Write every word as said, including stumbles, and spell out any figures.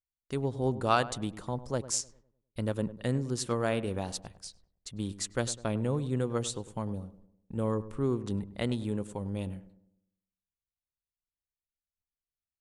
They will hold God to be complex and of an endless variety of aspects, to be expressed by no universal formula, nor approved in any uniform manner.